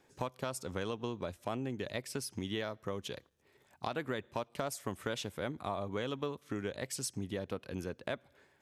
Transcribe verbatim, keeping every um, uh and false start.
Podcast available by funding the Access Media project. Other great podcasts from Fresh F M are available through the access media dot n z app